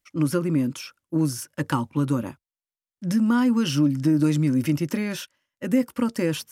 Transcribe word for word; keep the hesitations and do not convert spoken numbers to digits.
nos alimentos, use a calculadora. De maio a julho de dois mil e vinte e três, a D E C Proteste